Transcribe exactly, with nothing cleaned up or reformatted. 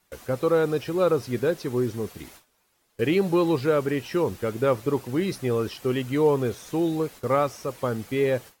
которая начала разъедать его изнутри. Рим был уже обречен, когда вдруг выяснилось, что легионы Суллы, Краса, Помпея